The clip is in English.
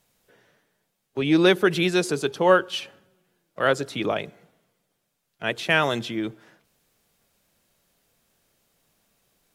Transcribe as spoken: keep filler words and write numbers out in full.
Will you live for Jesus as a torch or as a tea light? I challenge you